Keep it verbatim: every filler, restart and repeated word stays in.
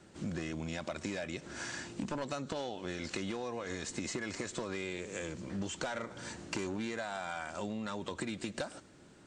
de unidad partidaria, y por lo tanto el que yo este, hiciera el gesto de eh, buscar que hubiera una autocrítica